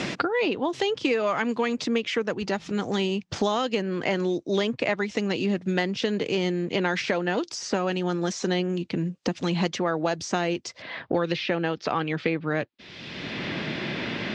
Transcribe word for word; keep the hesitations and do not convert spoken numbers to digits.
Great. Well, thank you. I'm going to make sure that we definitely plug and, and link everything that you had mentioned in, in our show notes. So anyone listening, you can definitely head to our website or the show notes on your favorite